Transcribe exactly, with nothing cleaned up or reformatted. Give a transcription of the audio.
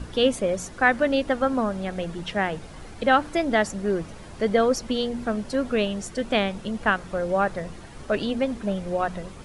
cases, carbonate of ammonia may be tried. It often does good, the dose being from two grains to ten in camphor water, or even plain water.